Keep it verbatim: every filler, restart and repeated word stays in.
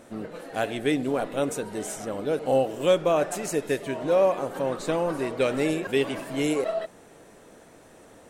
arriver, nous, à prendre cette décision-là. On rebâtit cette étude-là en fonction des données vérifiées.